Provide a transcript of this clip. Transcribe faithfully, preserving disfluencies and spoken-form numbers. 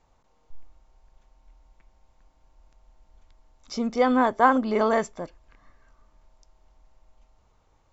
чемпионат англии лестер